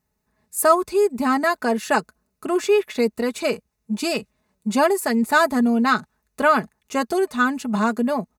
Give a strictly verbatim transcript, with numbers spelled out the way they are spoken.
સૌથી ધ્યાનાકર્ષક કૃષિક્ષેત્ર છે, જે જળ સંસાધનોના ત્રણ ચતુર્થાંશ ભાગનો